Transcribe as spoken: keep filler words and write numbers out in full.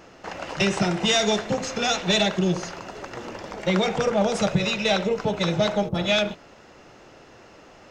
de Santiago Tuxtla, Veracruz. De igual forma vamos a pedirle al grupo que les va a acompañar